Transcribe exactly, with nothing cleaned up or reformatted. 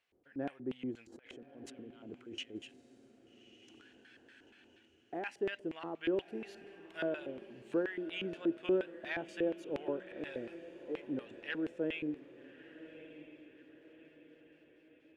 and that would be used in section one seventy-nine depreciation. Assets and liabilities, uh, very easily put. Assets or uh, you know, everything